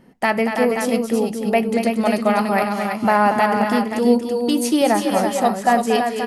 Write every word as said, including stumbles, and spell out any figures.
তাদেরকে হচ্ছে একটু ব্যাকডেটেড মনে করা হয় বা তাদেরকে একটু পিছিয়ে রাখা হয় সব কাজে।